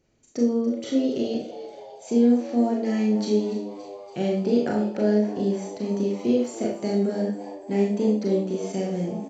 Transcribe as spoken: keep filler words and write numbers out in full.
two three eight zero four nine J and date of birth is twenty fifth September nineteen twenty seven.